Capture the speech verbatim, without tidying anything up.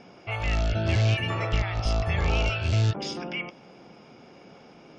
They're eating the cats. They're eating the people.